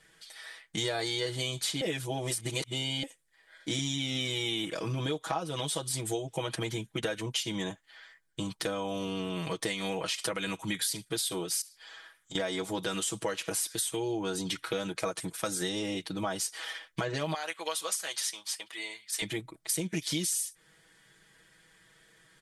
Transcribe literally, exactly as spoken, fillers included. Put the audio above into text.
E aí a gente evolui esse D e no meu caso eu não só desenvolvo, como eu também tenho que cuidar de um time, né? Então eu tenho, acho que trabalhando comigo cinco pessoas. E aí eu vou dando suporte para essas pessoas, indicando o que ela tem que fazer e tudo mais. Mas é uma área que eu gosto bastante, assim, sempre, sempre, sempre quis.